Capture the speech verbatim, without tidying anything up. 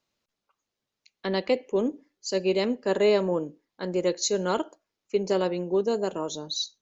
En aquest punt seguirem carrer amunt, en direcció nord, fins a l'avinguda de Roses.